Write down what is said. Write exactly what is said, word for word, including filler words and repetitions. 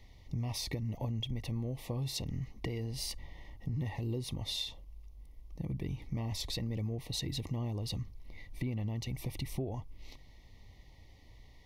Masken und Metamorphosen des Nihilismus. That would be Masks and Metamorphoses of Nihilism, Vienna, nineteen fifty-four.